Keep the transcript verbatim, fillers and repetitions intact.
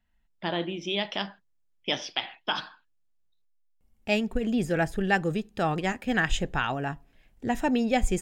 paradisiaca ti aspetta. È in quell'isola sul lago Vittoria che nasce Paola. La famiglia si